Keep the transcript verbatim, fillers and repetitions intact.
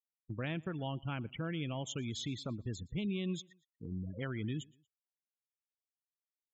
Branford, longtime attorney, and also you see some of his opinions in area news